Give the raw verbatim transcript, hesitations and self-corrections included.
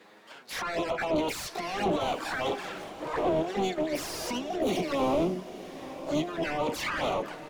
trying to understand that type, when you receive him, you are now a child.